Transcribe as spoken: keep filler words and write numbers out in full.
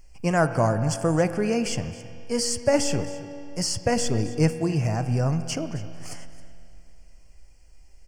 in our gardens for recreation, especially, especially if we have young children.